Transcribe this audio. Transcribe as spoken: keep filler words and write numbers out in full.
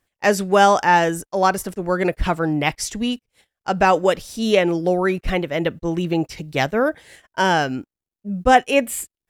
as well as a lot of stuff that we're going to cover next week about what he and Lori kind of end up believing together. Um, but it's